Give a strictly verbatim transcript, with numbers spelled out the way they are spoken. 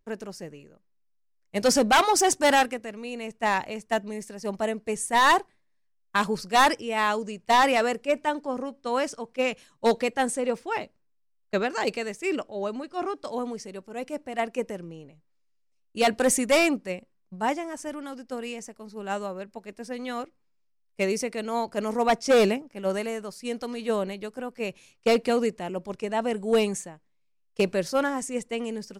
retrocedido. Entonces vamos a esperar que termine esta, esta administración para empezar a juzgar y a auditar y a ver qué tan corrupto es o qué, o qué tan serio fue. Que es verdad, hay que decirlo, o es muy corrupto o es muy serio, pero hay que esperar que termine. Y al presidente, vayan a hacer una auditoría a ese consulado a ver, porque este señor que dice que no, que no roba chele, que lo dele doscientos millones, yo creo que, que hay que auditarlo, porque da vergüenza que personas así estén en nuestro